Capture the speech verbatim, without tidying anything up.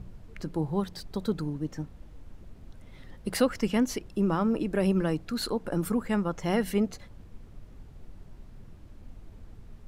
Het behoort tot de doelwitten. Ik zocht de Gentse imam Ibrahim Laytous op en vroeg hem wat hij vindt